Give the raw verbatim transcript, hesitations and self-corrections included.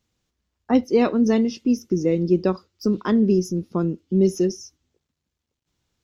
Als er und seine Spießgesellen jedoch zum Anwesen von Misses